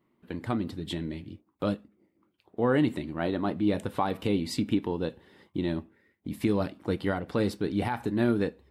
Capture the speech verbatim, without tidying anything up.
been coming to the gym maybe, but, or anything, right? It might be at the five K, you see people that, you know, you feel like, like you're out of place, but you have to know that